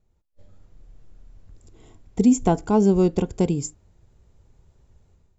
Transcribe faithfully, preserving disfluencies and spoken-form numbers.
триста отказывают тракторист